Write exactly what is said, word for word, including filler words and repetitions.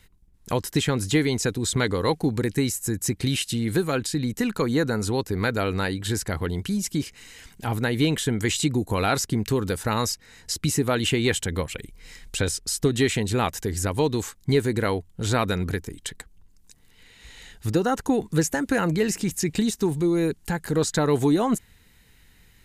Od tysiąc dziewięćset ósmego roku brytyjscy cykliści wywalczyli tylko jeden złoty medal na Igrzyskach Olimpijskich, a w największym wyścigu kolarskim Tour de France spisywali się jeszcze gorzej. Przez sto dziesięć lat tych zawodów nie wygrał żaden Brytyjczyk. W dodatku występy angielskich cyklistów były tak rozczarowujące,